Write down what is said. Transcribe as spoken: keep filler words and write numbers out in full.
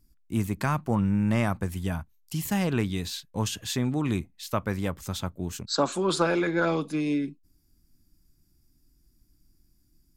ειδικά από νέα παιδιά, τι θα έλεγες ως σύμβουλη στα παιδιά που θα σε ακούσουν? Σαφώς θα έλεγα ότι